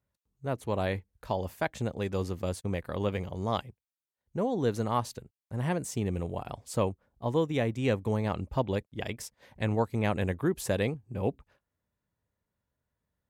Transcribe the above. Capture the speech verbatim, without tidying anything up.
That's what I call affectionately those of us who make our living online. Noah lives in Austin, and I haven't seen him in a while, so although the idea of going out in public, yikes, and working out in a group setting, nope,